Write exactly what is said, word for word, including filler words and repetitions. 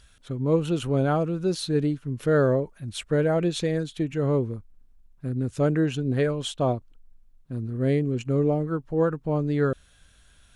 So Moses went out of the city from Pharaoh and spread out his hands to Jehovah, and the thunders and hail stopped, and the rain was no longer poured upon the earth.